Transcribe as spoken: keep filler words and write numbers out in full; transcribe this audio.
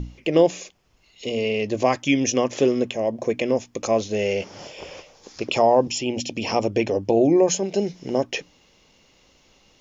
enough. Uh, the vacuum's not filling the carb quick enough because the the carb seems to be have a bigger bowl or something. Not